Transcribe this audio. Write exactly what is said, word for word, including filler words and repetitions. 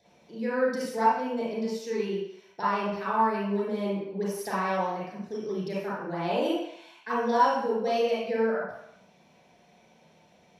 you're disrupting the industry by empowering women with style in a completely different way. I love the way that you're